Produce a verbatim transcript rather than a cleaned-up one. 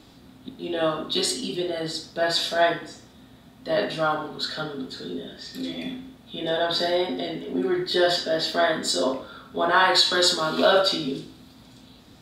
you know, just even as best friends, that drama was coming between us. Yeah. You know what I'm saying? And we were just best friends. So when I express my love to you,